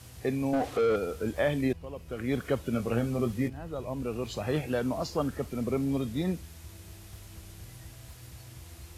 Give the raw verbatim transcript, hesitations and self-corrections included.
انه الاهلي طلب تغيير كابتن ابراهيم نور الدين. هذا الامر غير صحيح، لانه اصلا الكابتن ابراهيم نور الدين